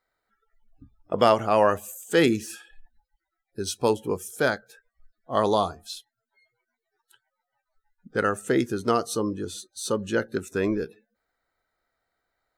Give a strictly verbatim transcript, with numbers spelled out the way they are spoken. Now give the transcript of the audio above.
about how our faith is supposed to affect our lives. That our faith is not some just subjective thing that